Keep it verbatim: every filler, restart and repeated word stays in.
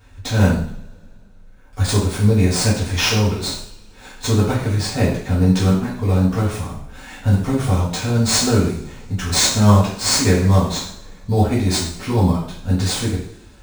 I turned. I saw the familiar set of his shoulders, saw the back of his head come into an aquiline profile, and the profile turned slowly into a scarred, seared mask, more hideous and claw-marked and disfigured